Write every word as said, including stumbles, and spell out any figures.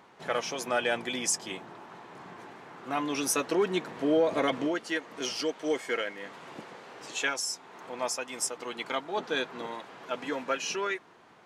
хорошо знали английский. Нам нужен сотрудник по работе с джоб-офферами. Сейчас у нас один сотрудник работает, но объем большой.